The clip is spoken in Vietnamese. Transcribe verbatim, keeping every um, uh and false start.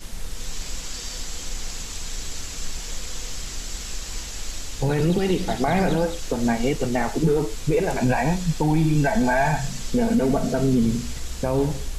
Lên lúc ấy thì thoải mái bạn ơi, tuần này tuần nào cũng được, miễn là bạn rảnh, tôi rảnh mà, giờ đâu bận tâm gì đâu.